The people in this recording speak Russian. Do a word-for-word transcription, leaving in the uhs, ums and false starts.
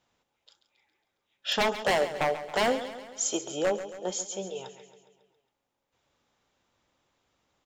Шалтай-болтай сидел на стене.